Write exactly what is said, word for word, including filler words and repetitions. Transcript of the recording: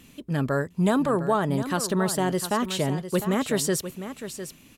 Number number, number one in number customer, one satisfaction, customer satisfaction with mattresses with mattresses.